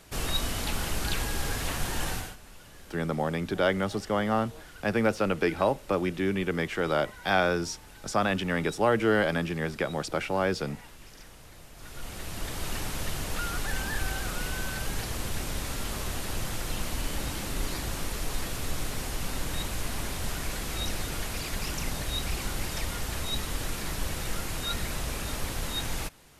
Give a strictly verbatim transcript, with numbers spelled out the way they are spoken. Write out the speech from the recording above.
three in the morning to diagnose what's going on. I think that's done a big help, but we do need to make sure that as Asana engineering gets larger and engineers get more specialized and